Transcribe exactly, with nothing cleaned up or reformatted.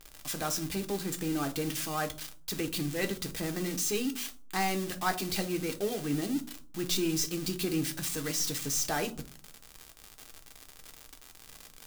half a dozen people who've been identified to be converted to permanency, and I can tell you they're all women, which is indicative of the rest of the state.